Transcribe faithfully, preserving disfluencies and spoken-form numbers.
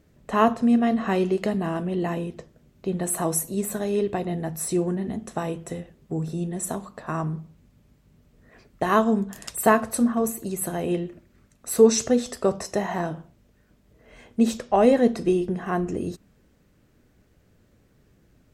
tat mir mein heiliger Name leid, den das Haus Israel bei den Nationen entweihte, wohin es auch kam. Darum sagt zum Haus Israel, so spricht Gott der Herr, nicht euretwegen handle ich,